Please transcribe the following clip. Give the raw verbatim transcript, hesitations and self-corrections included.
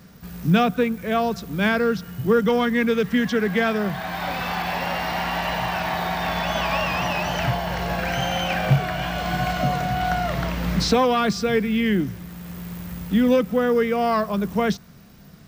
Nothing else matters. We're going into the future together. So I say to you, you look where we are on the question